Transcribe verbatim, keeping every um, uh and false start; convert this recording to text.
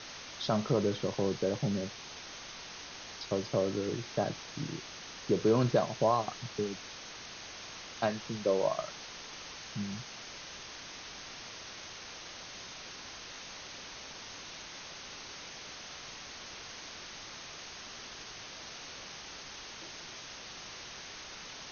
上课的时候在后面悄悄的下棋，也不用讲话，就安静的玩。嗯。